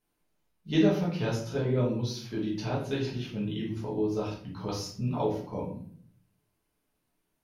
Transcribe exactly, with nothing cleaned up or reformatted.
Jeder Verkehrsträger muss für die tatsächlich von ihm verursachten Kosten aufkommen.